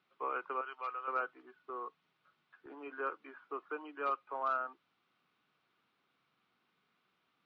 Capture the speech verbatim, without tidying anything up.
با اعتبار بالغ بعدی بیست و سه میلیارد تومان